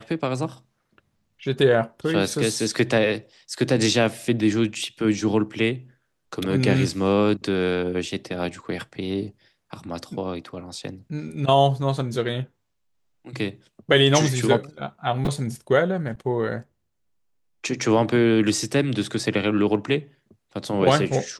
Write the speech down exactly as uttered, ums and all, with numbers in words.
P par hasard? G T R Sur P, ça, S K S? Est-ce que c'est- tu as, est-ce que tu déjà fait des jeux du type euh, du roleplay, comme euh, Hum, Garry's Mod, euh, G T A, du coup R P, Arma trois et tout à l'ancienne? non, non, ça me dit rien. Ok. Ben, les noms, me Tu, tu disent. vois, un peu- Arma, ça me dit de quoi, là, mais pas. euh, tu, tu vois un peu le système de ce que c'est le, le roleplay? Enfin, de toute façon, ouais, Ouais, c'est, tu, ouais.